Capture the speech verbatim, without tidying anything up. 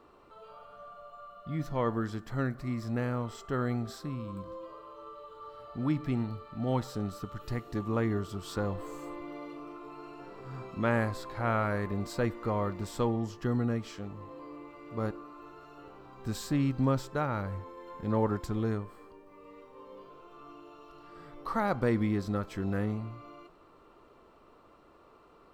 Youth harbors eternity's now stirring seed. Weeping moistens the protective layers of self. Mask, hide, and safeguard the soul's germination. But the seed must die in order to live. Crybaby is not your name.